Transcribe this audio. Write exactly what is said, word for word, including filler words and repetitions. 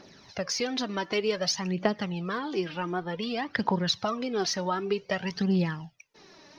Inspeccions en matèria de sanitat animal i ramaderia que corresponguin al seu àmbit territorial.